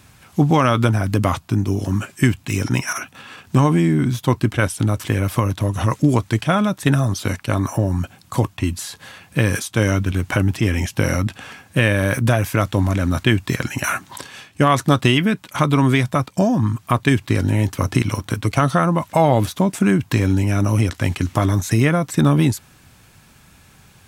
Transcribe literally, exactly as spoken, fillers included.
Och bara den här debatten då om utdelningar. Nu har vi ju stått i pressen att flera företag har återkallat sin ansökan om korttidsstöd eller permitteringsstöd eh, därför att de har lämnat utdelningar. Ja, alternativet, hade de vetat om att utdelningar inte var tillåtet, då kanske hade de bara avstått för utdelningarna och helt enkelt balanserat sina vinst.